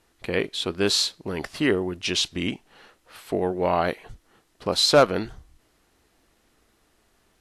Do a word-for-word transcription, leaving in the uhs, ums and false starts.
Okay, so this length here would just be four y plus seven